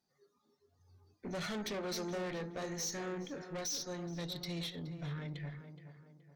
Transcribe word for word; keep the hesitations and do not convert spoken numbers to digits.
The hunter was alerted by the sound of rustling vegetation behind her.